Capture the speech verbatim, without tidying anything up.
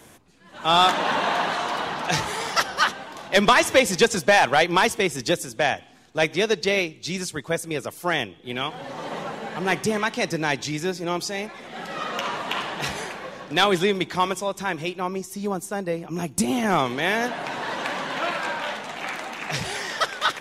Uh, and MySpace is just as bad, right? MySpace is just as bad. Like the other day, Jesus requested me as a friend, you know? I'm like, damn, I can't deny Jesus, you know what I'm saying? Now he's leaving me comments all the time, hating on me. See you on Sunday. I'm like, damn, man.